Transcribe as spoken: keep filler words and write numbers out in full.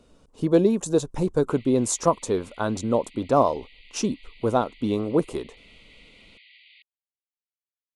He believed that a paper could be instructive and not be dull, cheap without being wicked.